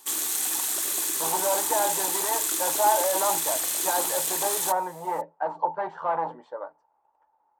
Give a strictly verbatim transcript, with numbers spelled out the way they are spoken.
وزارت الجزیره قطر اعلام کرد که از ابتدای ژانویه از اوپک خارج می شود.